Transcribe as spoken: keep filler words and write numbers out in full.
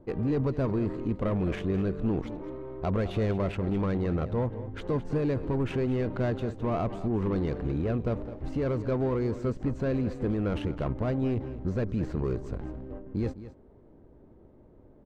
для бытовых и промышленных нужд. Обращаем ваше внимание на то, что в целях повышения качества обслуживания клиентов все разговоры со специалистами нашей компании записываются. Если